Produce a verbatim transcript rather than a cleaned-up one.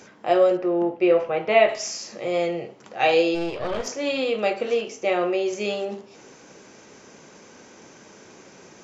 I want to pay off my debts, and I honestly, my colleagues, they're amazing.